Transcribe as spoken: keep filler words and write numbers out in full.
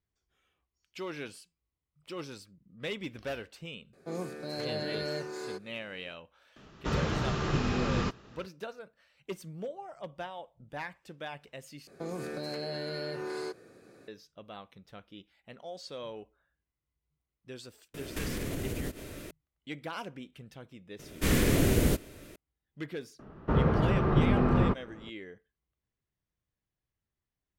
Georgia's Georgia's maybe the better team in this scenario. Good, but it doesn't. It's more about back-to-back S E C is about Kentucky, and also there's a there's this. If you're, you got to beat Kentucky this year because you play them. You got to play them every year.